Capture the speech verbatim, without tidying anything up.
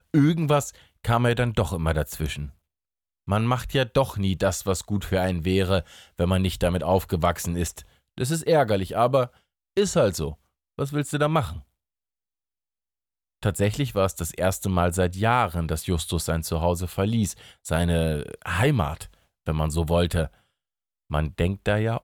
irgendwas kam er dann doch immer dazwischen. Man macht ja doch nie das, was gut für einen wäre, wenn man nicht damit aufgewachsen ist. Das ist ärgerlich, aber ist halt so. Was willst du da machen? Tatsächlich war es das erste Mal seit Jahren, dass Justus sein Zuhause verließ, seine Heimat, wenn man so wollte. Man denkt da ja